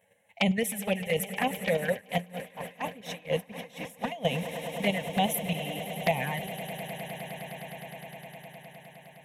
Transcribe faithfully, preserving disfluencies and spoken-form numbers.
And this is what it is after, and look how happy she is because she's smiling, then it must be bad